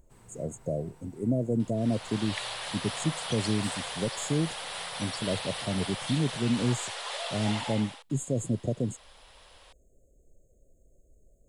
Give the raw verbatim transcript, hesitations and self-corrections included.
Aufbau. Und immer wenn da natürlich die Bezugsperson sich wechselt und vielleicht auch keine Routine drin ist, ähm, dann ist das eine potenzielle